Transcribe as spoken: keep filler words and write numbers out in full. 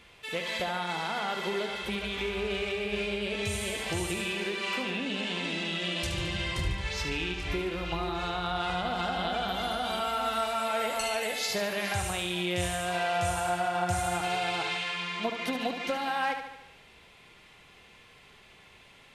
எட்டார் குலத்தினிலே குடியிருக்கும் ஸ்ரீ பெருமாள் சரணமையா. முத்து முத்தாய்